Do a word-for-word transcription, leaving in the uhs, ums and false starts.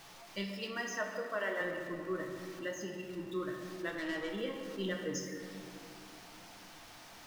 El clima es apto para la agricultura, la silvicultura, la ganadería y la pesca.